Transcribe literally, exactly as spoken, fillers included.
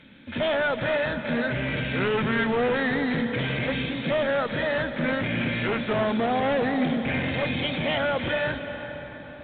Care business every way. Taking care of business, it's all mine. Taking care of business.